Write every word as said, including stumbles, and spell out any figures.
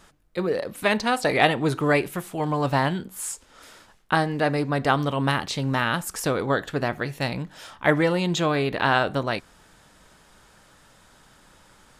It was fantastic, and it was great for formal events. And I made my dumb little matching mask, so it worked with everything. I really enjoyed uh, the like